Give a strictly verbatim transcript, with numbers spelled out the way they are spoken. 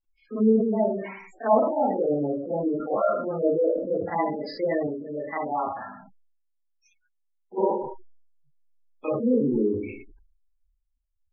When you have self-evident when you work, when you do the kind of experience and the kind of outcome? Well, I think